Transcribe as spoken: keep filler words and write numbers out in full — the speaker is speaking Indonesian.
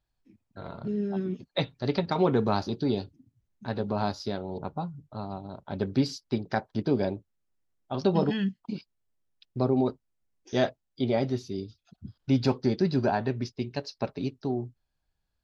Nah, Hmm. eh tadi kan kamu ada bahas itu ya, ada bahas yang apa? eh, ada bis tingkat gitu kan? Aku tuh baru Mm-mm. baru mau ya ini aja sih. Di Jogja itu juga ada bis tingkat seperti itu.